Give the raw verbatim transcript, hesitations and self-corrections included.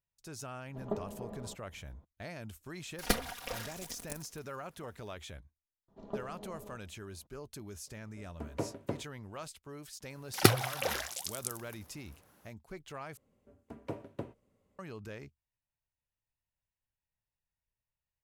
design, and thoughtful construction, and free shipping, and that extends to their outdoor collection. Their outdoor furniture is built to withstand the elements, featuring rust-proof stainless steel hardware, weather-ready teak, and quick-dry. Memorial Day